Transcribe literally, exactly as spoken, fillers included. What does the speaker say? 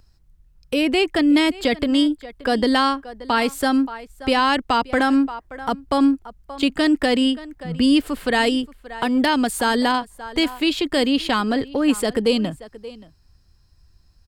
एह्दे कन्नै चटनी, कदला, पायसम, पयार papadum, appam, chicken curry, beef fry, अंडा मसाला ते फिश करी शामल होई सकदे न।